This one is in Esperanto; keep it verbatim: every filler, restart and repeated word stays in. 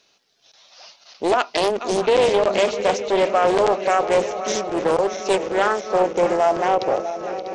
La enirejo estas tre baroka vestiblo ĉe flanko de la navo.